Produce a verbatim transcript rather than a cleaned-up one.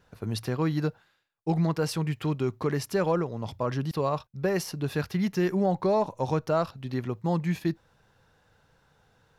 la fameuse stéroïde, augmentation du taux de cholestérol, on en reparle jeudi soir, baisse de fertilité ou encore retard du développement du fœtus.